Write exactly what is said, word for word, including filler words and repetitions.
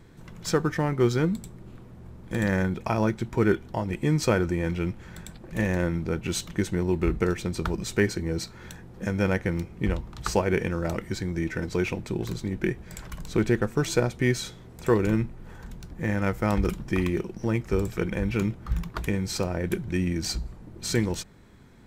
Sepratron goes in, and I like to put it on the inside of the engine, and that just gives me a little bit better sense of what the spacing is, and then I can, you know, slide it in or out using the translational tools as need be. So we take our first S A S piece, throw it in, and I found that the length of an engine inside these singles